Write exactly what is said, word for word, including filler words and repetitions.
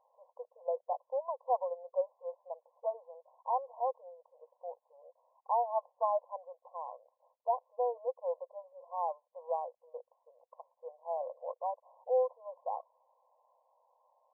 stipulate that for my trouble in negotiation and persuasion, and helping you to this fortune, I have five hundred pounds. That's very little because you have the right lips and the clustering hair and whatnot, all to yourself.